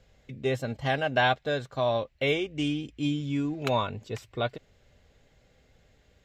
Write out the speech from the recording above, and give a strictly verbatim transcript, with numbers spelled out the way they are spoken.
This antenna adapter is called A D E U one. Just plug it.